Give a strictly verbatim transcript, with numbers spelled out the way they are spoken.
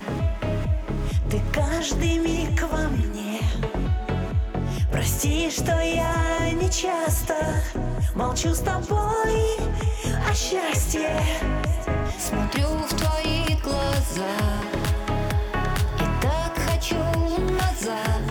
Ты каждый миг во мне. Прости, что я не часто молчу с тобой о счастье. Смотрю в твои глаза.